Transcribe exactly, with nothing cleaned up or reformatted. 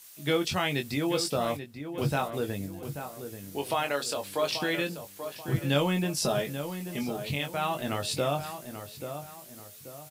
go trying to deal with stuff without living in it. We'll find ourselves frustrated with no end in sight, and we'll camp out in our stuff.